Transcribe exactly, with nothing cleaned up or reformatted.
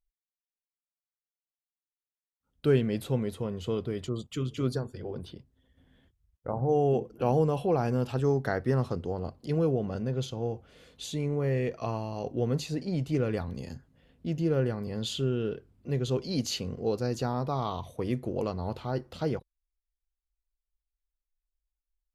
对，没错没错，你说的对，就是就是就是这样子一个问题。然后，然后呢，后来呢，他就改变了很多了，因为我们那个时候是因为啊、呃我们其实异地了两年，异地了两年是那个时候疫情，我在加拿大回国了，然后他他也